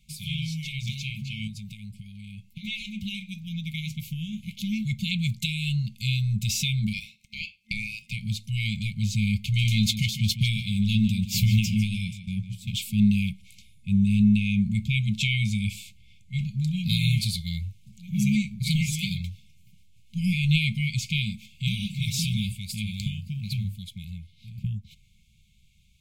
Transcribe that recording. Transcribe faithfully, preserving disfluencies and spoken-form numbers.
So James Jones and Dan Crowley. Have you ever played with one of the guys before, actually? We played with Dan in December. Uh, that was great. That was a uh, Communion's Christmas party in London. So we never realised that. It was such a fun night. And then um, we played with Joseph. We, we, we, we, ages ago. Was it? Was it Escape? Brian, yeah, Great Escape. Yeah, that's when I first met him. That's when I first met him. Cool.